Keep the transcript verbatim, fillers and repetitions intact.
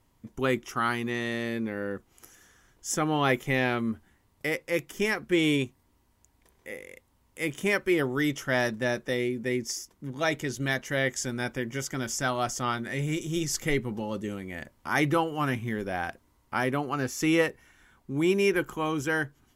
Blake Trinan or someone like him, it, it can't be it, it can't be a retread that they they like his metrics and that they're just going to sell us on. He, he's capable of doing it. I don't want to hear that. I don't want to see it. We need a closer.